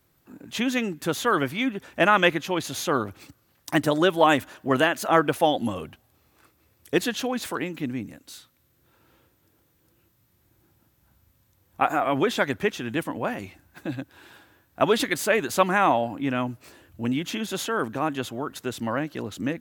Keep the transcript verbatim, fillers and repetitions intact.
Choosing to serve. If you and I make a choice to serve and to live life where that's our default mode, it's a choice for inconvenience. I, I wish I could pitch it a different way. I wish I could say that somehow, you know, when you choose to serve, God just works this miraculous mi-